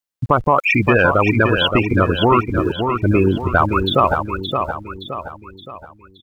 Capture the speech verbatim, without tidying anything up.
If I thought she did, I would never speak another word to you, I mean, without myself.